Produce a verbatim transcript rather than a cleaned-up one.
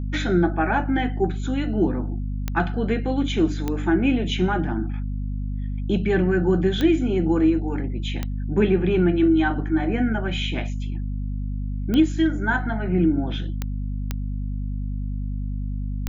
на парадное купцу Егорову, откуда и получил свою фамилию Чемоданов. И первые годы жизни Егора Егоровича были временем необыкновенного счастья. Ни сын знатного вельможи,